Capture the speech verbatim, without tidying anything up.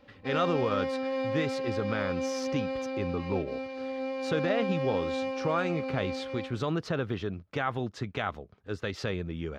In other words, this is a man steeped in the law. So there he was, trying a case which was on the television gavel to gavel, as they say in the U